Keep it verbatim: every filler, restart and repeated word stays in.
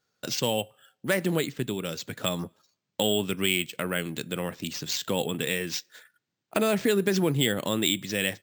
So red and white fedoras become all the rage around the northeast of Scotland. It is another fairly busy one here on the A B Z F